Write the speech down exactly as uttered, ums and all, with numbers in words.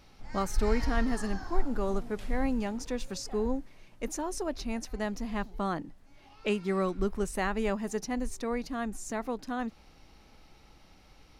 While Storytime has an important goal of preparing youngsters for school, it's also a chance for them to have fun. Eight-year-old Luke LaSavio has attended Storytime several times.